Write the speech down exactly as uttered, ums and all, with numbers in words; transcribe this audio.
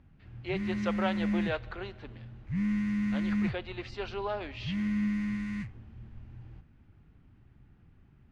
И эти собрания были открытыми. На них приходили все желающие.